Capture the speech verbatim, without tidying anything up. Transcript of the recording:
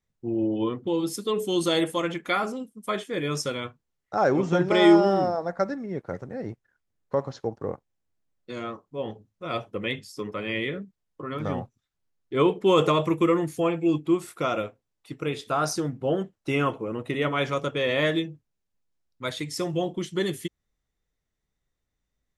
O, pô, se tu não for usar ele fora de casa, não faz diferença, né? Ah, eu Eu uso ele comprei um. na, na academia, cara, tá nem aí. Qual que você comprou? É, bom, tá, também, se tu não tá nem aí, problema nenhum. Não. Eu, pô, tava procurando um fone Bluetooth, cara, que prestasse um bom tempo. Eu não queria mais J B L, mas tinha que ser um bom custo-benefício.